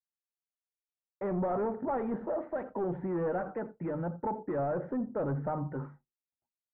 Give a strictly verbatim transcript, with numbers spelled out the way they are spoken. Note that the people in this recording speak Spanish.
En varios países se considera que tiene propiedades interesantes.